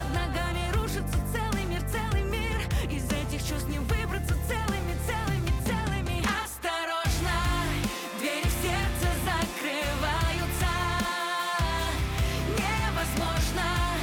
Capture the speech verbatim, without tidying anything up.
ногами рушится целый мир, целый мир. Из этих чувств не выбраться целыми, целыми, целыми. Осторожно, двери в сердце закрываются. Невозможно